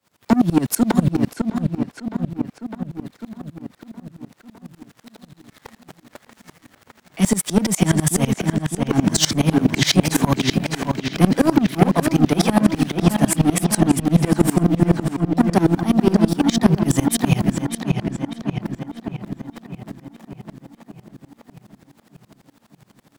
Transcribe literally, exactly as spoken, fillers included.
Jetzt, jetzt, jetzt, es ist jedes Jahr dasselbe, anders schnell und geschickt vorgeschickt, denn irgendwo auf den Dächern ist das Nest zunächst wiedergefunden und dann ein wenig instand gesetzt werden.